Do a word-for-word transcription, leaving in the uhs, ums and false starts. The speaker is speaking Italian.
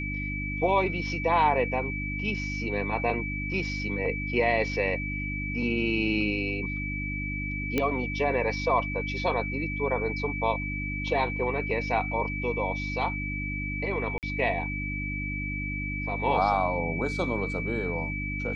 puoi visitare tantissime, ma tantissime chiese di, di ogni genere e sorta. Ci sono addirittura, penso un po', c'è anche una chiesa ortodossa e una moschea famosa. Wow, questo non lo sapevo. Cioè,